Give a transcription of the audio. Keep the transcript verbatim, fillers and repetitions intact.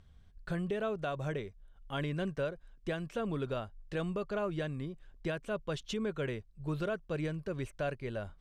खंडेराव दाभाडे आणि नंतर त्यांचा मुलगा त्र्यंबकराव यांनी त्याचा पश्चिमेकडे गुजरातपर्यंत विस्तार केला.